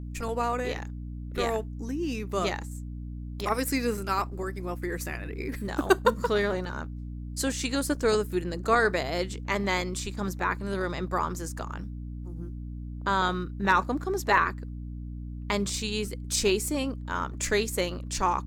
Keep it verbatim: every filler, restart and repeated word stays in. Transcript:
about it. Yeah. Girl, yeah. leave. Yes. yes. Obviously, this is not working well for your sanity. No, clearly not. So she goes to throw the food in the garbage, and then she comes back into the room, and Brahms is gone. Mm-hmm. Um, Malcolm comes back, and she's chasing, um, tracing chalk